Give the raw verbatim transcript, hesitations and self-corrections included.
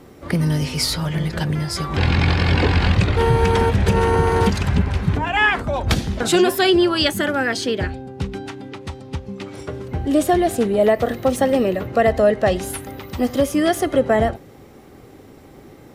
Que non lo dejes solo en el camino seguro. ¡Carajo! Yo no soy ni voy a ser bagallera. Les habla Silvia, la corresponsal de Melo, para todo el país. Nuestra ciudad se prepara